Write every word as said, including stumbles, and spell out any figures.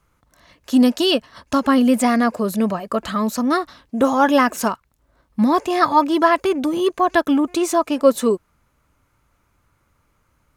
किनकि तपाईँले जान खोज्नुभएको ठाउँसँग डर लाग्छ। म त्यहाँ अघिबाटै दुई पटक लुटिइसकेको छु।